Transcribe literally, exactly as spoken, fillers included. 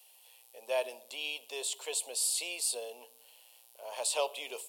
and that indeed this Christmas season uh, has helped you to